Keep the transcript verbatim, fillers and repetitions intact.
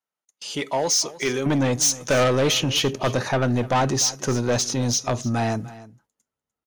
He also illuminates the relationship of the heavenly bodies to the destinies of man.